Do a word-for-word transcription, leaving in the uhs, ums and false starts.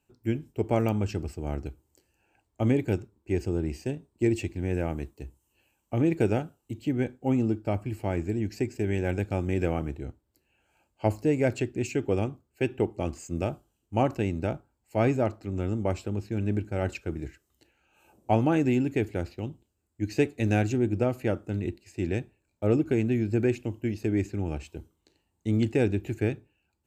Dün toparlanma çabası vardı. Amerika piyasaları ise geri çekilmeye devam etti. Amerika'da iki ve on yıllık tahvil faizleri yüksek seviyelerde kalmaya devam ediyor. Haftaya gerçekleşecek olan Fed toplantısında Mart ayında faiz arttırımlarının başlaması yönünde bir karar çıkabilir. Almanya'da yıllık enflasyon, yüksek enerji ve gıda fiyatlarının etkisiyle Aralık ayında yüzde beş nokta üç seviyesine ulaştı. İngiltere'de TÜFE